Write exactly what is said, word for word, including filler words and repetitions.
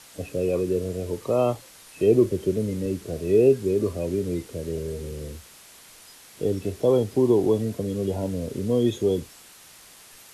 השעיה בדרך רחוקה, שאלו פטורים מימי caret, ואלו חייבים להיקרא. El que estaba impuro o en un camino lejano y no hizo el